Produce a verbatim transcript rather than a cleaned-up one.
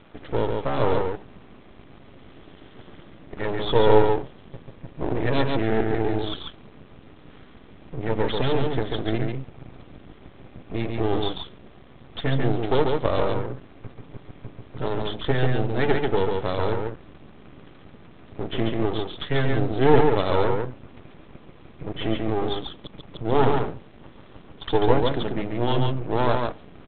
twelve power. And so what we have here is we have our sound intensity equals ten to the twelfth power times ten to the negative twelfth power, which equals ten to the zero power, which equals one. So that's going to be one watt